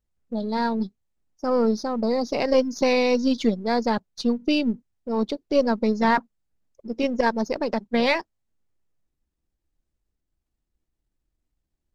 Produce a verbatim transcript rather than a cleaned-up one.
giải lao này. Sau rồi sau đấy là sẽ lên xe di chuyển ra rạp chiếu phim. Rồi trước tiên là về rạp. Đầu tiên rạp là sẽ phải đặt vé.